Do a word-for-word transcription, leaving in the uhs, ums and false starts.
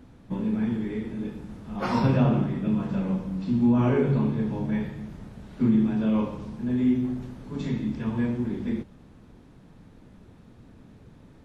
ဒီမိုင်းတွေအောက်ကြလူတွေတော့မှကြတော့ဒီဘူအားရဲ့အကောင့်တွေပေါ်မဲ့လူတွေမှကြတော့နည်းနည်းလေးခုချိန်ဒီပြောင်းလဲမှုတွေသိ